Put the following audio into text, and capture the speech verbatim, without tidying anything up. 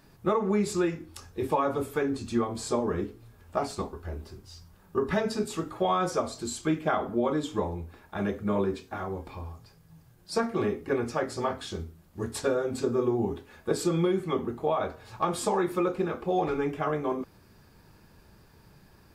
Not a Weasley, if I have offended you, I'm sorry. That's not repentance. Repentance requires us to speak out what is wrong and acknowledge our part. Secondly, it's going to take some action. Return to the Lord. There's some movement required. I'm sorry for looking at porn and then carrying on.